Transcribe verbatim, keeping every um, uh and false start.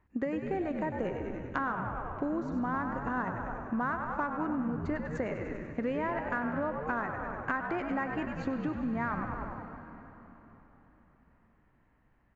ᱫᱟᱹᱭᱠᱟᱹ ᱞᱮᱠᱟᱛᱮ ᱟᱢ ᱯᱩᱥ ᱢᱟᱜᱽ ᱟᱨ ᱢᱟᱜᱽ ᱯᱷᱟᱹᱜᱩᱱ ᱢᱩᱪᱟᱹᱫ ᱥᱮᱫ ᱨᱮᱭᱟᱲ ᱟᱸᱜᱨᱚᱯ ᱟᱨ ᱟᱴᱮᱫ ᱞᱟᱹᱜᱤᱫ ᱥᱩᱡᱩᱠ ᱧᱟᱢ